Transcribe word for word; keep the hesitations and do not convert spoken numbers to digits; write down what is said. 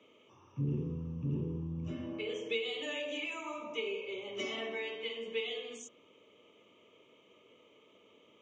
It's been a year of dating, everything's been